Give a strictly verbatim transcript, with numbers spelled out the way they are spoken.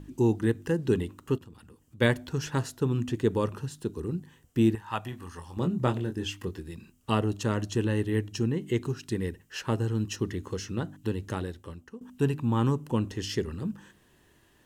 ও গ্রেপ্তার দৈনিক প্রথম আলো। ব্যর্থ স্বাস্থ্যমন্ত্রীকে বরখাস্ত করুন পীর হাবিবুর রহমান বাংলাদেশ প্রতিদিন। আরও চার জেলায় রেড জোনে একুশ দিনের সাধারণ ছুটি ঘোষণা দৈনিক কালের কণ্ঠ। দৈনিক মানব কণ্ঠের শিরোনাম